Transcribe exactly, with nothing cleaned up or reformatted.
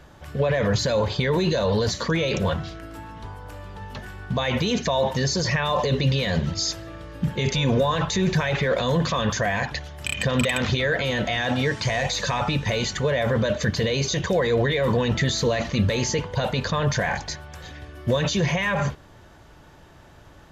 whatever. So here we go. Let's create one. By default, this is how it begins. If you want to type your own contract, come down here and add your text, copy, paste, whatever. But for today's tutorial, we are going to select the basic puppy contract. Once you have